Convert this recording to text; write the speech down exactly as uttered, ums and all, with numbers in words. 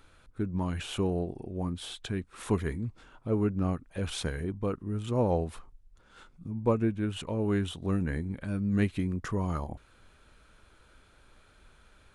Could my soul once take footing, I would not essay, but resolve. But it is always learning and making trial.